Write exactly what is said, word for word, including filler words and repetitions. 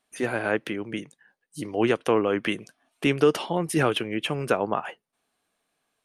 只係喺表面，而冇入到裏邊，掂到湯之後仲要沖走埋